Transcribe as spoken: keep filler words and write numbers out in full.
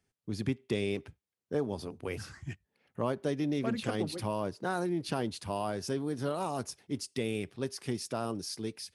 It was a bit damp. It wasn't wet. Right? They didn't even change tyres. No, they didn't change tyres. They went, oh, it's it's damp. Let's keep stay on the slicks.